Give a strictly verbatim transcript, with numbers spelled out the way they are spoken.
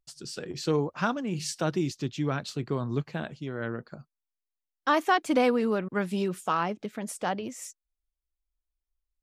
to say. So how many studies did you actually go and look at here, Erica? I thought today we would review five different studies.